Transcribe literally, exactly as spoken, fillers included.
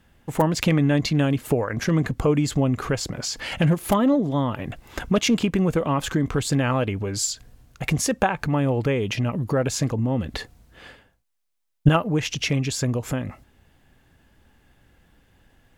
performance came in nineteen ninety-four in Truman Capote's One Christmas, and her final line, much in keeping with her off-screen personality, was, "I can sit back in my old age and not regret a single moment, not wish to change a single thing."